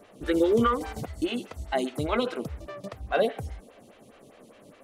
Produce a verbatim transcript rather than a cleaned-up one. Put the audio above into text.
Tengo uno y ahí tengo el otro, ¿vale?